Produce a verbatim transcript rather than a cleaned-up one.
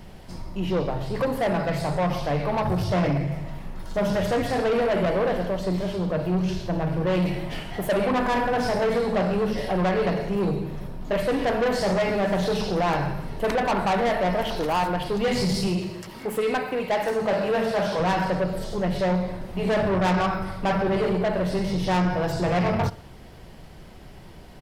i joves. I com fem aquesta aposta i com apostem? Doncs prestem servei de vetlladores a tots els centres educatius de Martorell. Oferim una carta de serveis educatius a l'horari lectiu. Prestem també el servei de natació escolar. Fem la campanya de teatre escolar, l'estudi assistit. Oferim activitats educatives escolars que tots coneixeu dins del programa Martorell Educa tres-cents seixanta. Despleguem el